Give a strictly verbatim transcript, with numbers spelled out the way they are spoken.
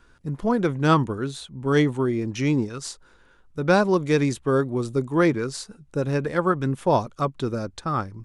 In point of numbers, bravery, and genius, the Battle of Gettysburg was the greatest that had ever been fought up to that time.